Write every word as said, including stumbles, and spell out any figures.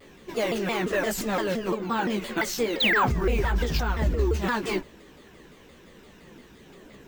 Yeah, man, that's smelling new money. My shit cannot breathe. I'm just trying to do nothing.